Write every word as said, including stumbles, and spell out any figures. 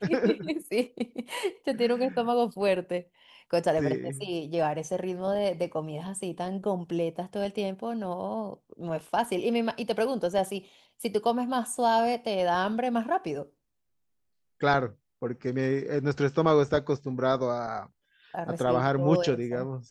Sí, yo tengo un estómago fuerte. Cónchale, pero es que Sí, sí, llevar ese ritmo de, de comidas así tan completas todo el tiempo no, no es fácil. Y, me ima- y te pregunto, o sea, si, si tú comes más suave, ¿te da hambre más rápido? claro, porque mi- eh, nuestro estómago está acostumbrado a, A a recibir trabajar todo mucho, eso. digamos.